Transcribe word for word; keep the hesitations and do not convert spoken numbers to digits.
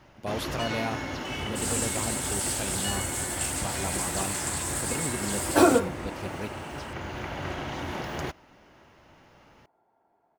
በአውስትራሊያ መደበለ ባህል ሶስታይና ፓርላማ አባል ከድርጅት በትርክ